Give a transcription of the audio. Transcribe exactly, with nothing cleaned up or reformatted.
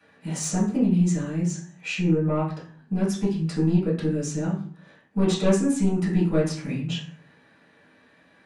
There's something in his eyes, she remarked, not speaking to me but to herself, which doesn't seem to be quite strange.